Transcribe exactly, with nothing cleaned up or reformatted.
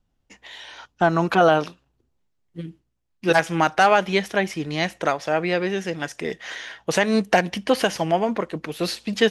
O sea, nunca las, las mataba a diestra y siniestra. O sea, había veces en las que, o sea, ni tantito se asomaban porque pues esos pinches